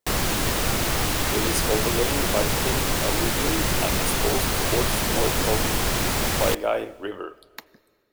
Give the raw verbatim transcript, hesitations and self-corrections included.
It is overlain by thin alluvium and exposed towards the north of Vaigai River.